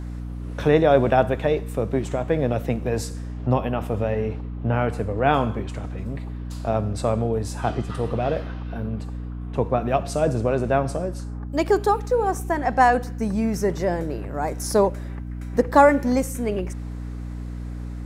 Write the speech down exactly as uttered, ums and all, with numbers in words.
Clearly I would advocate for bootstrapping, and I think there's not enough of a narrative around bootstrapping, um, so I'm always happy to talk about it and talk about the upsides as well as the downsides. Nikhil, talk to us then about the user journey, right? So the current listening experience.